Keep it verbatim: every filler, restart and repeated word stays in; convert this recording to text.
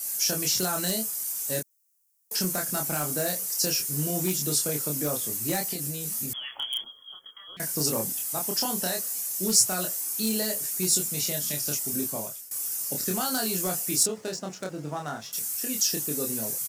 przemyślany, o czym tak naprawdę chcesz mówić do swoich odbiorców, w jakie dni i jak to zrobić. Na początek ustal, ile wpisów miesięcznie chcesz publikować. Optymalna liczba wpisów to jest na przykład dwanaście, czyli trzy tygodniowe.